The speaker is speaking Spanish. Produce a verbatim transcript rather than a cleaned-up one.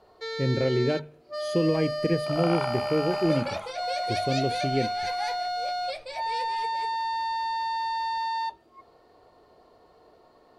En realidad, solo hay tres modos de juego únicos, que son los siguientes.